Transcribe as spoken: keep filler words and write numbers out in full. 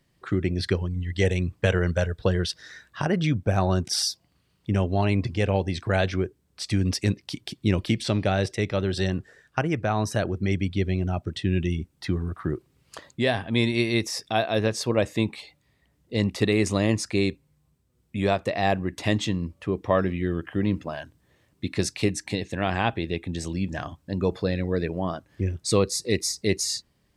recruiting is going and you're getting better and better players. How did you balance, you know, wanting to get all these graduate students in, you know, keep some guys, take others in? How do you balance that with maybe giving an opportunity to a recruit? Yeah, I mean, it's I, I, that's what I think in today's landscape, you have to add retention to a part of your recruiting plan, because kids can, if they're not happy, they can just leave now and go play anywhere they want. Yeah. So it's it's it's